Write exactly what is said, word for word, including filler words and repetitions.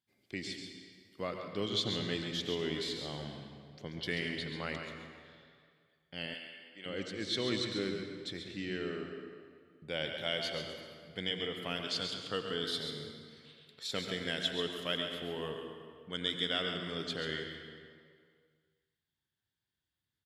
Peace. Wow, those are some amazing stories um, from James and Mike. And, you know, it's, it's always good to hear that guys have been able to find a sense of purpose and something that's worth fighting for when they get out of the military.